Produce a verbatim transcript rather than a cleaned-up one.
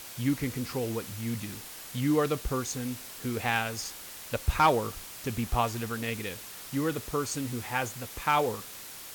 You can control what you do. You are the person who has the power to be positive or negative. You are the person who has the power